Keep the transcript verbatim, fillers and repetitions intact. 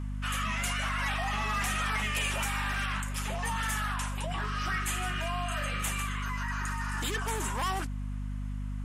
You both wrong.